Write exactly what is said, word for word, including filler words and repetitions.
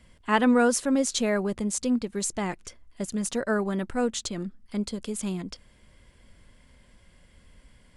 Adam rose from his chair with instinctive respect as Mister Irwin approached him and took his hand.